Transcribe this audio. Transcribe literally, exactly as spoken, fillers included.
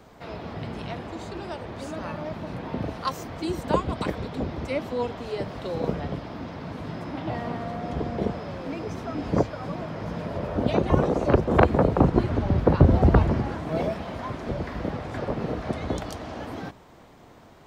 En die erwtjes zullen wel opstaan. Als het is dan wat dat bedoelt, hè, voor die toren. Uh, links van die school. Ja, ja.